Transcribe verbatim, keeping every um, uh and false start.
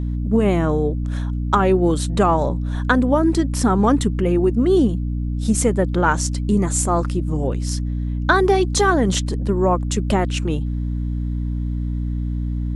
"Well, I was dull and wanted someone to play with me," he said at last in a sulky voice, "and I challenged the rock to catch me."